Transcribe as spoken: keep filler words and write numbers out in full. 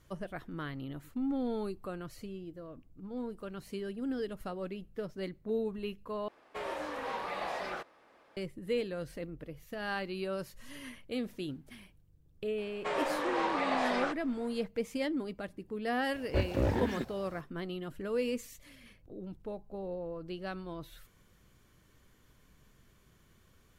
de Rachmaninoff, muy conocido, muy conocido y uno de los favoritos del público, de los empresarios, en fin. Eh, es una obra muy especial, muy particular, eh, como todo Rachmaninoff lo es, un poco, digamos,